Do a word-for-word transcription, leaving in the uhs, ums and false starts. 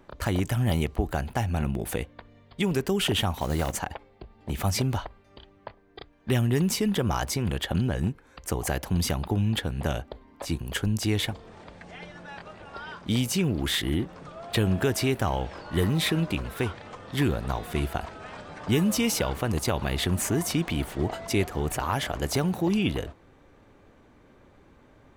太医当然也不敢怠慢了母妃，用的都是上好的药材，你放心吧。两人牵着马进了城门，走在通向宫城的景春街上。已近午时，整个街道人声鼎沸，热闹非凡。沿街小贩的叫卖声此起彼伏，街头杂耍的江湖艺人